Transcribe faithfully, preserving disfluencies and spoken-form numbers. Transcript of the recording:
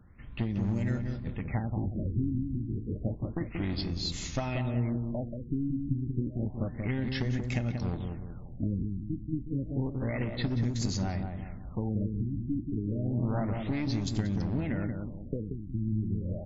During the winter, if the concrete freezes, finally, for air-treated chemicals are added to the mix design. Water freezes during the winter,